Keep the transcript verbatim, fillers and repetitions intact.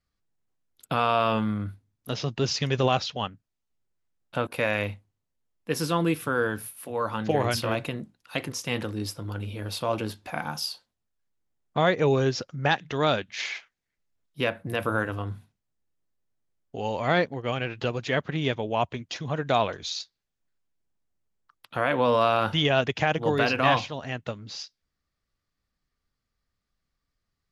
Um, This is this is gonna be the last one. okay. This is only for four hundred, so I four hundred. can I can stand to lose the money here, so I'll just pass. All right, it was Matt Drudge. Yep, never heard of him. Well, all right, we're going into Double Jeopardy. You have a whopping two hundred dollars. All right, well, uh, The uh, the we'll category bet is it all. national anthems.